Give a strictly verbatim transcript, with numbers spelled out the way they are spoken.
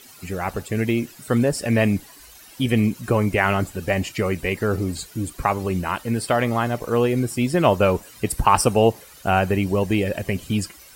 is your opportunity from this. And then even going down onto the bench, Joey Baker, who's who's probably not in the starting lineup early in the season, although it's possible uh, that he will be. I think he's